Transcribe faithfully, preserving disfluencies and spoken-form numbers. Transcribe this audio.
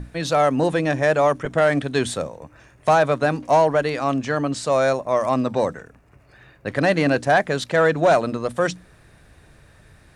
Armies are moving ahead or preparing to do so, five of them already on German soil or on the border. The Canadian attack has carried well into the first